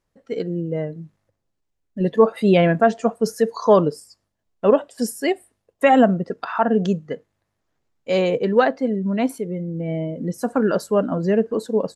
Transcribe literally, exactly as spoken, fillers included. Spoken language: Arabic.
ال- اللي تروح فيه، يعني ما ينفعش تروح في الصيف خالص. لو رحت في الصيف فعلا بتبقى حر جدا. آه، الوقت المناسب إن للسفر لأسوان أو زيارة الأقصر وأسوان